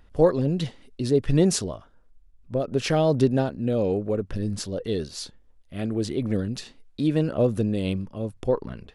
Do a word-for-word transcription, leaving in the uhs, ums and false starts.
Portland is a peninsula, but the child did not know what a peninsula is, and was ignorant even of the name of Portland.